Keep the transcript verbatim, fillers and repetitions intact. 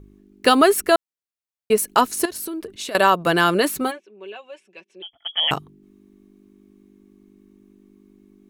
کم از کم أکِس افسر سُنٛد شراب بناونس منٛز مُلوَث گژھنٕچ اطلاع۔